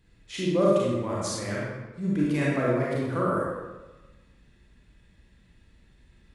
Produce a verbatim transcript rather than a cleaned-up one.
She loved you once, man. You began by liking her.